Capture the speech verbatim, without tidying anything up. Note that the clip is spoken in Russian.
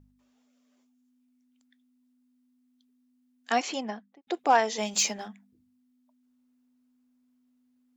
афина ты тупая женщина